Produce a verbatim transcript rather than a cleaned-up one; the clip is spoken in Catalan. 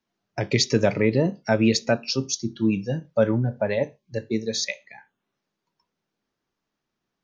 Aquesta darrera havia estat substituïda per una paret de pedra seca.